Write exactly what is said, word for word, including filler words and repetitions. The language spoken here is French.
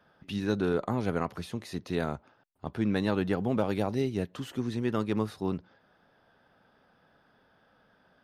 Épisode un, j'avais l'impression que c'était un, un peu une manière de dire bon, bah regardez, il y a tout ce que vous aimez dans Game of Thrones.